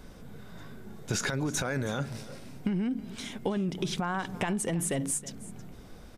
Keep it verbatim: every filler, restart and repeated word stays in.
Das kann gut sein, ja. Mhm. Und ich war ganz entsetzt.